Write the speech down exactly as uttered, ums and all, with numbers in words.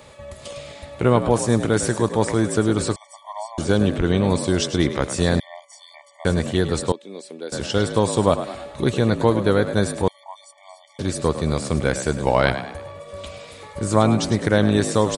Prema posljednjem preseku od posljedica virusa u zemlji preminulo su još tri pacijenta, hiljadu sto osamdeset šest osoba, kojih je na kovid devetnaest tristo osamdeset dva. Zvanični Kremlj je saopštio